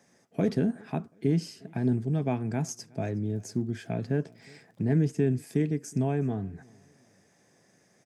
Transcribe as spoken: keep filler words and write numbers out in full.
Heute habe ich einen wunderbaren Gast bei mir zugeschaltet, nämlich den Felix Neumann.